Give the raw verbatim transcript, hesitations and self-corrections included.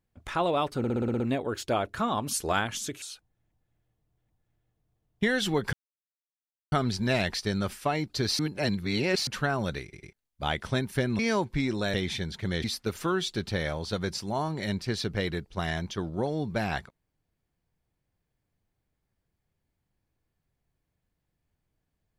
Palo Alto Networks dot com slash six. Here's what comes next in the fight to suit envious neutrality. By Clint Finley, G O P Legislations Committee, the first details of its long-anticipated plan to roll back